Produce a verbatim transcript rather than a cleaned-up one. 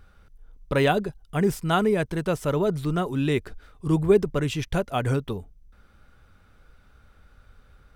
प्रयाग आणि स्नान यात्रेचा सर्वात जुना उल्लेख ऋग्वेद परिशिष्ठात आढळतो.